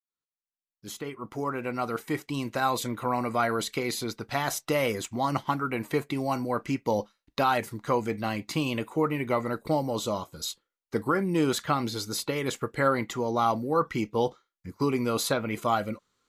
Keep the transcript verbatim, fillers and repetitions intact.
The state reported another fifteen thousand coronavirus cases the past day as one hundred fifty-one more people died from COVID nineteen, according to Governor Cuomo's office. The grim news comes as the state is preparing to allow more people, including those seventy-five and